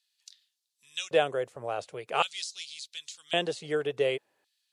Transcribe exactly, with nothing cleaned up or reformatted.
No downgrade from last week. Obviously, he's been tremendous year to date.